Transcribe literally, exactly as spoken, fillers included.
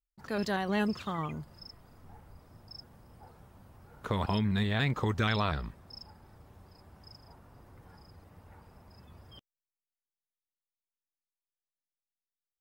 Kodilam Kong. Kohomniang Kodilam.